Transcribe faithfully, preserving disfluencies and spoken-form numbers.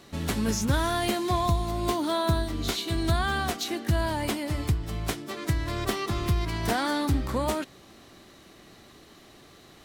Ми знаємо, Луганщина чекає, там кожен